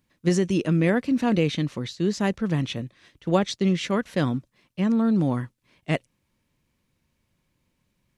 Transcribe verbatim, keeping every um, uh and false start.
Visit the American Foundation for Suicide Prevention to watch the new short film and learn more